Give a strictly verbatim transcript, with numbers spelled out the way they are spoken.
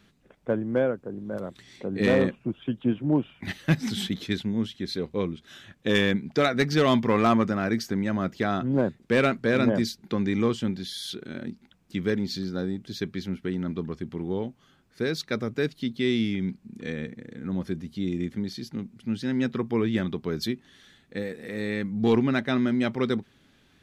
Καλημέρα, καλημέρα. Καλημέρα ε, στους οικισμούς. Στους οικισμούς και σε όλους. Ε, τώρα δεν ξέρω αν προλάβατε να ρίξετε μια ματιά ναι. πέραν, πέραν ναι. της, των δηλώσεων της ε, κυβέρνησης, δηλαδή της επίσημης που έγιναν από τον Πρωθυπουργό. Χθες κατατέθηκε και η ε, νομοθετική ρύθμιση. Στην ουσία είναι μια τροπολογία, να το πω έτσι. Ε, ε, μπορούμε να κάνουμε μια πρώτη